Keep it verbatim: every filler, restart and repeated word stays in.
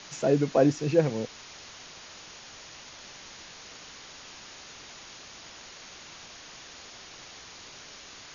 sair do Paris Saint-Germain.